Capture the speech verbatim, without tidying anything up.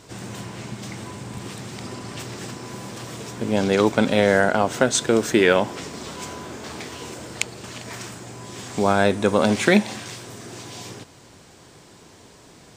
Again, the open air alfresco feel. Wide double entry.